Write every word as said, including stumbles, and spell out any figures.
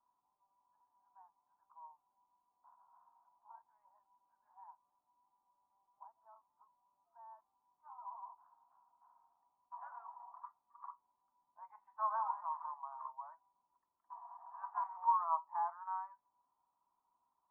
Listen to the master of the call. The Padre has the other half. Watch out for bad stuff. Hello. I guess you saw that one coming from a mile away. Is this one more uh, patternized?